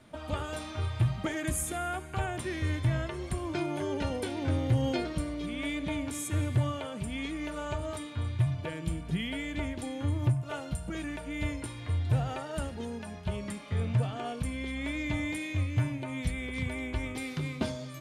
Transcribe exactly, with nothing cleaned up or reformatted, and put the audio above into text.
Bersama denganmu ini semua hilang dan dirimu telah pergi, tak mungkin kembali.